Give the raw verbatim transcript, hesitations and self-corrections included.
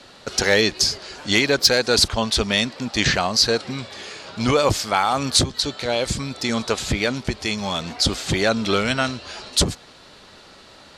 Trade jederzeit als Konsumenten die Chance hätten, nur auf Waren zuzugreifen, die unter fairen Bedingungen, zu fairen Löhnen, zu